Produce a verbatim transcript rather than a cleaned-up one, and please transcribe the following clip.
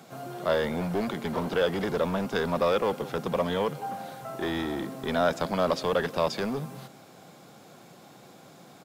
En un búnker que encontré aquí literalmente de matadero, perfecto para mi obra. Y, y nada, esta es una de las obras que estaba haciendo.